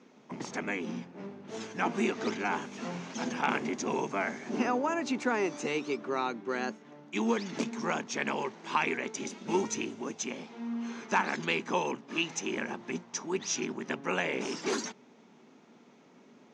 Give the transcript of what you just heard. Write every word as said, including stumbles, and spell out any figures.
It's to me. Now be a good lad and hand it over. Yeah, why don't you try and take it, Grog Breath? You wouldn't begrudge an old pirate his booty, would ye? That'd make old Pete here a bit twitchy with the blade.